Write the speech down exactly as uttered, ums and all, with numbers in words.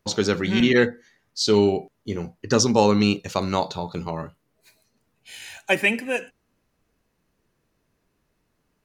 Oscars every mm. year. So, you know, it doesn't bother me if I'm not talking horror. I think that